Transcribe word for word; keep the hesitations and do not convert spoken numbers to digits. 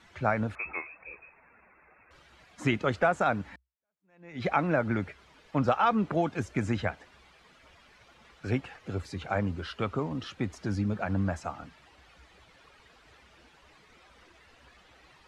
Kleine... Seht euch das an. Das nenne ich Anglerglück. Unser Abendbrot ist gesichert. Rick griff sich einige Stöcke und spitzte sie mit einem Messer an.